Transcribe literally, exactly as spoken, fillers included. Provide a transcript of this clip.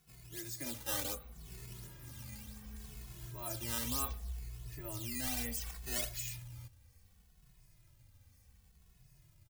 You're just gonna throw it. Slide your arm up. Feel a nice stretch.